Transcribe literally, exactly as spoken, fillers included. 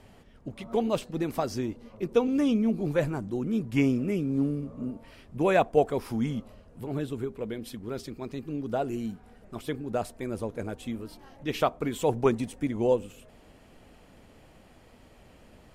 O que, como nós podemos fazer? Então, nenhum governador, ninguém, nenhum, do Oiapoque ao Chuí, vão resolver o problema de segurança enquanto a gente não mudar a lei. Nós temos que mudar as penas alternativas, deixar presos só os bandidos perigosos.